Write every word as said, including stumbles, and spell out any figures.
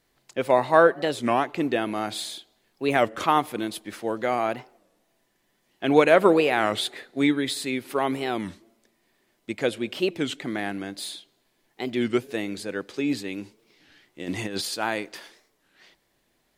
If our heart does not condemn us, we have confidence before God. And whatever we ask, we receive from Him, because we keep His commandments and do the things that are pleasing in His sight.